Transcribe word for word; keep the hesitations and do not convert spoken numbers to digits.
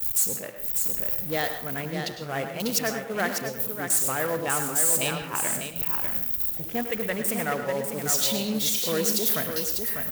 So good, so good. Yet, when I need to provide any type of directive, we spiral down the same pattern. I can't think of anything in our world that has changed or is different.